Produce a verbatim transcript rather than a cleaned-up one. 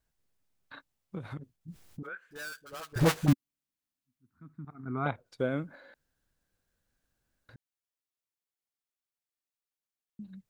بس يعني الواحد بيحس إن بتخفف عن الواحد، فاهم؟